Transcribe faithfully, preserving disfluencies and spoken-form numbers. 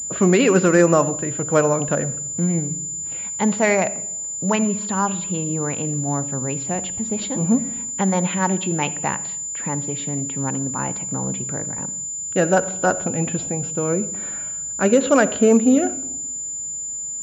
For me, it was a real novelty for quite a long time. Mm. And so when you started here, you were in more of a research position. Mm-hmm. And then how did you make that transition to running the biotechnology program? Yeah, that's that's an interesting story. I guess when I came here,